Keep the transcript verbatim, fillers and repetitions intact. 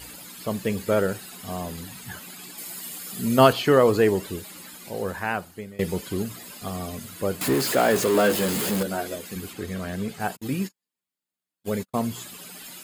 some things better. Um, not sure I was able to, or have been able to. Um, but this guy is a legend in the nightlife industry here in Miami, at least when it comes